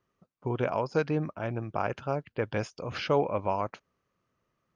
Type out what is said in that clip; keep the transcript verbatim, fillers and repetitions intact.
wurde außerdem einem Beitrag der Best of Show Award.